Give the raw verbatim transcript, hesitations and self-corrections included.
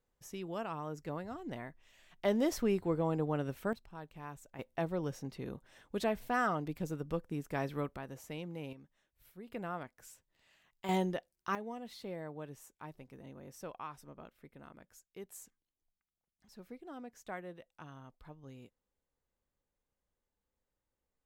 see what all is going on there. And this week we're going to one of the first podcasts I ever listened to, which I found because of the book these guys wrote by the same name, Freakonomics. And I want to share what is, I think anyway, is so awesome about Freakonomics. It's, so Freakonomics started uh, probably